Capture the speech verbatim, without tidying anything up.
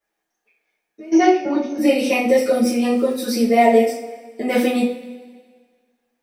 Pese a que muchos dirigentes coincidían con sus ideales, en definitiva